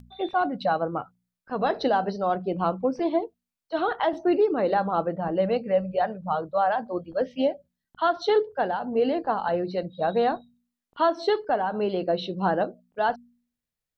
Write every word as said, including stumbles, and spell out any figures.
के साथ ऋचा वर्मा। खबर जिला बिजनौर के धामपुर से है, जहां एसपीडी महिला महाविद्यालय में गृह विज्ञान विभाग द्वारा दो दिवसीय हस्तशिल्प कला मेले का आयोजन किया गया। हस्तशिल्प कला मेले का शुभारंभ